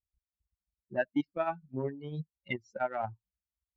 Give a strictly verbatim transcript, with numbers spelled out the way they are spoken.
Latifah, Murni and Sarah.